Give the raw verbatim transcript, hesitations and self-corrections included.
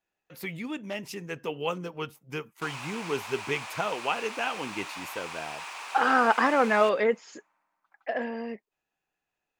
So you had mentioned that the one that was the for you was the big toe. Why did that one get you so bad? Uh, I don't know. It's uh